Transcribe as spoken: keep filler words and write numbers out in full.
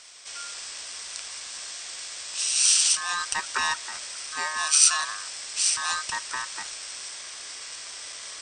Santa Barbara, Santa Barbara.